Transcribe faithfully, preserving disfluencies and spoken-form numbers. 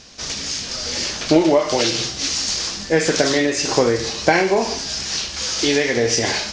Muy guapo él. Este también es hijo de Tango y de Grecia.